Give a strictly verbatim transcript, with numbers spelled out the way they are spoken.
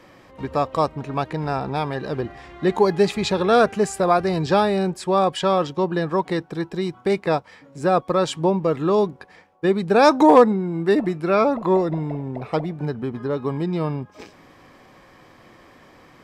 بطاقات مثل ما كنا نعمل قبل. ليكوا قديش في شغلات لسه بعدين: جاينت، سواب، شارج، جوبلين، روكيت، ريتريت، بيكا، زاب، رش، بومبر، لوج، بيبي دراجون. بيبي دراجون حبيبنا البيبي دراجون. مينيون